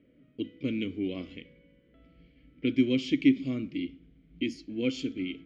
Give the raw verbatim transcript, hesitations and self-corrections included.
उत्पन्न हुआ है। प्रतिवर्ष की भांति इस वर्ष भी